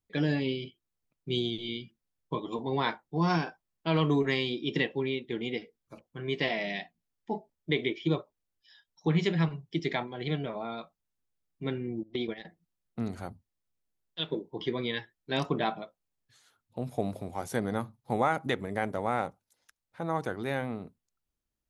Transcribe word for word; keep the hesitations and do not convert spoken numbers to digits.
ก็เลยมีผลกระทบมากๆเพราะว่าเราลองดูในอินเทอร์เน็ตพวกนี้เดี๋ยวนี้เด็กแบบมันมีแต่พวกเด็กๆที่แบบควรที่จะไปทำกิจกรรมอะไรที่มันแบบว่ามันดีกว่านี้อืมครับเออผมผมคิดว่างี้นะแล้วคุณดับแบบของผมผมขอเสริมเลยเนาะผมว่าเด็กเหมือนกันแต่ว่าถ้านอกจากเรื่อง